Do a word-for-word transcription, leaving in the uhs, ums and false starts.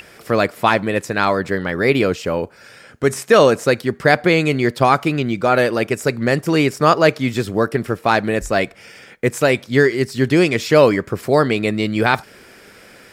for like five minutes an hour during my radio show. But still, it's like you're prepping and you're talking and you gotta like, it's like mentally, it's not like you just working for five minutes. Like it's like you're, it's, you're doing a show, you're performing, and then you have